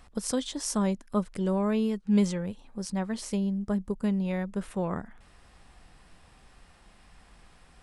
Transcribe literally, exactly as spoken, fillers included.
but such a sight of glory and misery was never seen by buccaneer before.